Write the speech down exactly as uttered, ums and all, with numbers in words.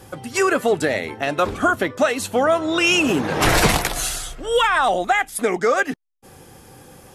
A beautiful day, and the perfect place for a lean. Wow, that's no good.